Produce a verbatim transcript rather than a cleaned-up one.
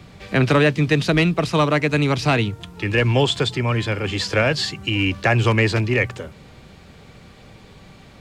Hem treballat intensament per celebrar aquest aniversari. Tindrem molts testimonis enregistrats i tants o més en directe.